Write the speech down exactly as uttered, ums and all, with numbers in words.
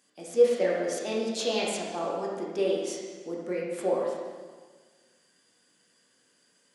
as if there was any chance about what the days would bring forth.